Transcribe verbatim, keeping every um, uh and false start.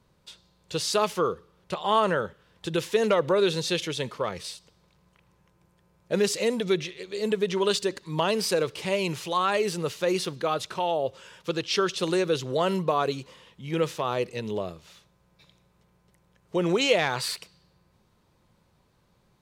to suffer, to honor, to defend our brothers and sisters in Christ. And this individualistic mindset of Cain flies in the face of God's call for the church to live as one body, unified in love. When we ask,